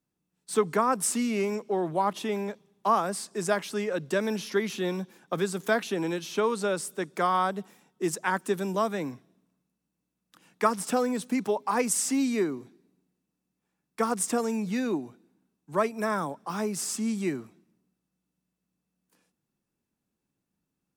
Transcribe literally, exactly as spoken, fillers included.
So God seeing or watching us is actually a demonstration of his affection, and it shows us that God is active and loving. God's telling his people, I see you. God's telling you right now, I see you.